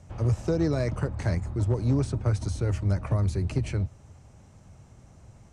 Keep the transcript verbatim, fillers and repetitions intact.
of a thirty layer crepe cake was what you were supposed to serve from that crime scene kitchen.